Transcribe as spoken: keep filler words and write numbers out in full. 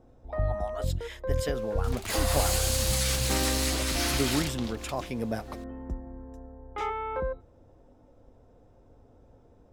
on us that says, well, I'm a true prophet. The reason we're talking about